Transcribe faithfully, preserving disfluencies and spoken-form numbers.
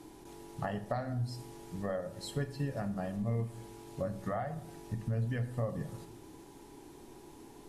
My palms were sweaty and my mouth was dry. It must be a phobia.